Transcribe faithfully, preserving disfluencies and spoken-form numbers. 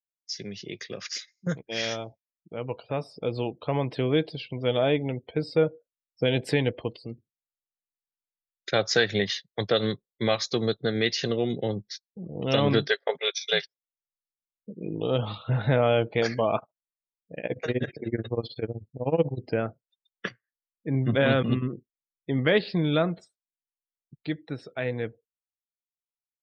Ziemlich ekelhaft. Ja, aber krass. Also kann man theoretisch von seiner eigenen Pisse seine Zähne putzen. Tatsächlich. Und dann machst du mit einem Mädchen rum und Ja, dann wird und, dir komplett schlecht. ja, okay, bah. Ja, okay, eklige Vorstellung. Aber gut, ja. In, ähm, in welchem Land gibt es eine